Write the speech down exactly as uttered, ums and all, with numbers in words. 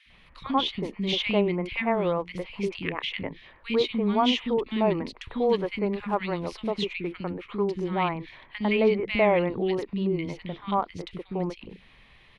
Conscious in the shame and terror of this hasty action, which in one short moment tore the thin covering of sophistry from the cruel design, and laid it bare in all its meanness and heartless deformity.